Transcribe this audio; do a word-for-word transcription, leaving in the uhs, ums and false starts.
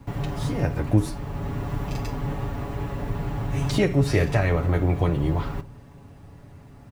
เชี่ยแต่กูเชี่ยกูเสียใจว่ะทำไมกูเป็นคนอย่างนี้วะ